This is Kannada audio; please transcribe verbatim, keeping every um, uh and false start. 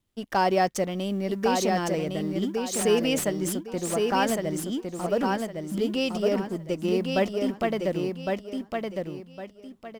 ಈ ಕಾರ್ಯಾಚರಣೆ ನಿರ್ದೇಶನಾಲಯದಲ್ಲಿ ಸೇವೆ ಸಲ್ಲಿಸುತ್ತಿರುವ ಕಾಲದಲ್ಲಿ ಅವರು ಬ್ರಿಗೇಡಿಯರ್ ಹುದ್ದೆಗೆ ಬಡ್ತಿ ಪಡೆದರು ಬಡ್ತಿ ಪಡೆದರು ಬಡ್ತಿ ಪಡೆದರು